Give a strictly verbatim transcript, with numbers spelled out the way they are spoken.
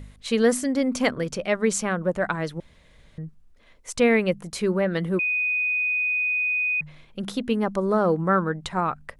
She listened intently to every sound with her eyes staring at the two women who, and keeping up a low, murmured talk.